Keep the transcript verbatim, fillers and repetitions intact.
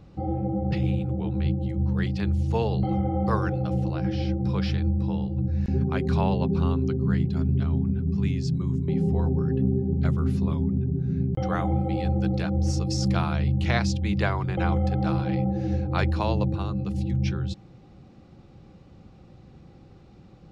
Pain will make you great and full. Burn the flesh, push and pull. I call upon the great unknown. Please move me forward, ever flown. Drown me in the depths of sky. Cast me down and out to die. I call upon the futures.